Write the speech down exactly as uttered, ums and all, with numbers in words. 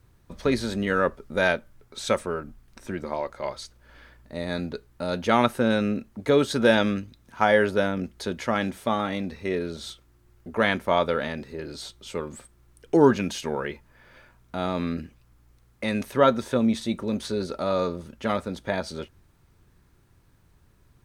places in Europe that suffered through the Holocaust. And uh, Jonathan goes to them, hires them to try and find his grandfather and his sort of origin story. Um, and throughout the film, you see glimpses of Jonathan's past as a